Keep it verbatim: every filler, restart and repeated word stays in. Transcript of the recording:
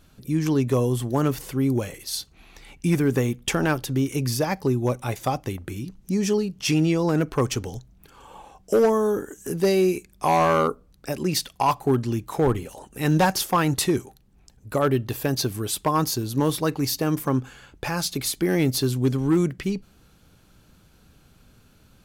usually goes one of three ways. Either they turn out to be exactly what I thought they'd be, usually genial and approachable, or they are at least awkwardly cordial, and that's fine too. Guarded defensive responses most likely stem from past experiences with rude people.